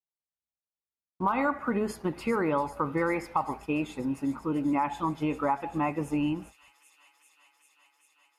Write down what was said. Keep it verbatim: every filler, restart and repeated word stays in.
Meyer produced material for various publications, including National Geographic magazine,